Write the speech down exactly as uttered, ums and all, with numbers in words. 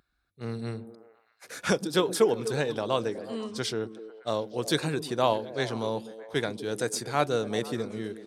嗯嗯，就就就我们昨天也聊到那个，嗯就是呃，我最开始提到为什么会感觉在其他的媒体领域